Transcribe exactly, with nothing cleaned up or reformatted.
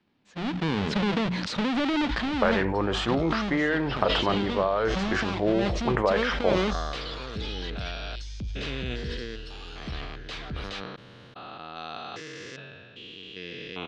Bei den Bundesjugendspielen hatte man die Wahl zwischen Hoch- und Weitsprung.